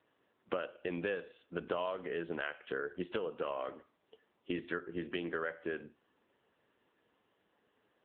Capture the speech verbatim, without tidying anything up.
But in this, the dog is an actor. He's still a dog. He's he's being directed